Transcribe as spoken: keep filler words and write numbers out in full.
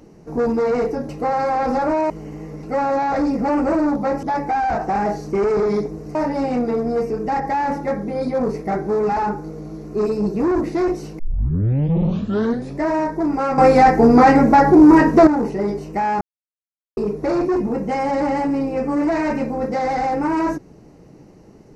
Come tutti cosa i honu bachaka taste Времени сюда кашка бьюшка гула И юшечка Кума моя, кума люба, кума душечка И пейте будем, и гулять будем